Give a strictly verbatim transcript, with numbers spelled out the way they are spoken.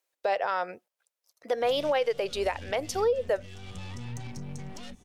But um, the main way that they do that mentally, the